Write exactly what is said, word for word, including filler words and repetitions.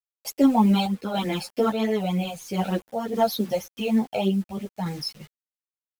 Este momento en la historia de Venecia recuerda su destino e importancia.